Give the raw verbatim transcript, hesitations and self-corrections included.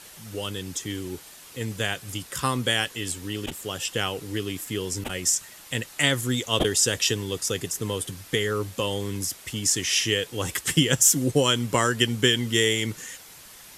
one and two, in that the combat is really fleshed out, really feels nice, and every other section looks like it's the most bare bones piece of shit, like P S one bargain bin game.